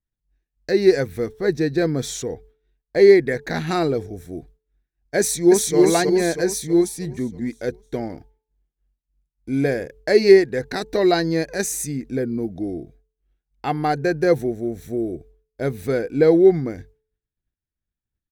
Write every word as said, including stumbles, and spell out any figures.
eye eve ƒe dzedzeme sɔ, eye ɖeka hã le vovo. Esiwo sɔ la nye esiwo si dzogoe etɔ̃ le eye ɖeka tɔ la nye esi le nogo. Amadede vovovo eve le wo me.